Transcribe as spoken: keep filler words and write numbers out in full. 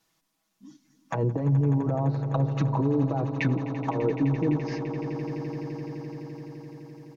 And then he would ask us to go back to our easels.